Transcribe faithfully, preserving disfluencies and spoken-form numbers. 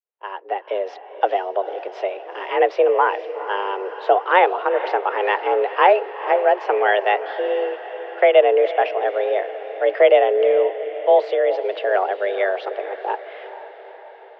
uh, that is available that you can see. Uh, and I've seen him live. Um, so I am one hundred percent behind that. And I, I read somewhere that he created a new special every year, or he created a new full series of material every year or something like that.